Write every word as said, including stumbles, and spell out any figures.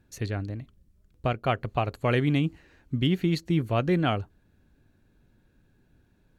ਸੇ ਜਾਂਦੇ ਨੇ, ਪਰ ਘੱਟ ਭਾਰਤ ਵਾਲੇ ਵੀ ਨਹੀਂ। ਵੀਹ ਫੀਸਦੀ ਵਾਧੇ ਨਾਲ